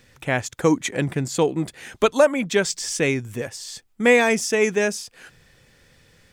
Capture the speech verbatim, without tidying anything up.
cast coach and consultant. But let me just say this. May I say this?